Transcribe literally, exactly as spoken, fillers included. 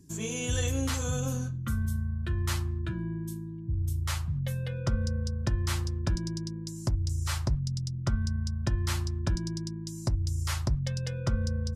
Feeling good.